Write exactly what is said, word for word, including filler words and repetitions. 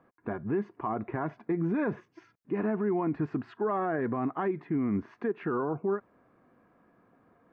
that this podcast exists. Get everyone to subscribe on iTunes, Stitcher, or wherever.